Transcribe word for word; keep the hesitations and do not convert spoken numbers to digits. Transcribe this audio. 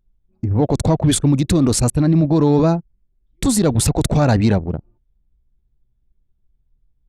ibiboko twakubiswe mu gitondo saa sita na nimugoroba tuzira gusa ko twarabirabura